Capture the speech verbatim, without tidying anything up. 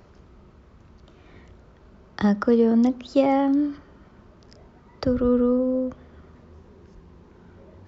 Акуленок я, туруру.